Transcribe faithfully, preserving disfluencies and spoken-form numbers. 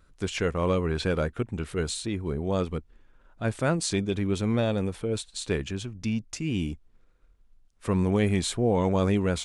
the shirt all over his head. I couldn't at first see who he was, but I fancied that he was a man in the first stages of D T, from the way he swore while he rested